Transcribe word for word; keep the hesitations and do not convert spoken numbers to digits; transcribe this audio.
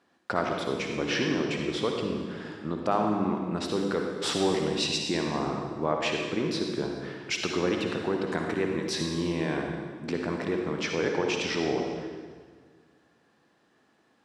кажутся очень большими, очень высокими, но там настолько сложная система вообще в принципе, что говорить о какой-то конкретной цене для конкретного человека очень тяжело.